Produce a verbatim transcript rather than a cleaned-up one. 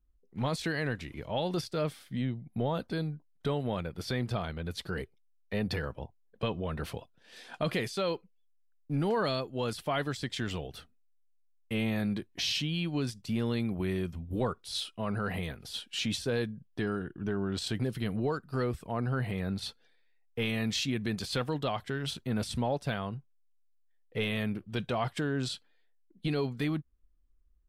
Monster Energy, all the stuff you want and don't want at the same time, and it's great and terrible, but wonderful. Okay, so Nora was five or six years old, and she was dealing with warts on her hands. She said there there was significant wart growth on her hands, and she had been to several doctors in a small town, and the doctors, you know, they would